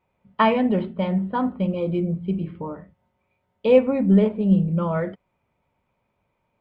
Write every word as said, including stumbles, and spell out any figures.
I understand something I didn't see before. Every blessing ignored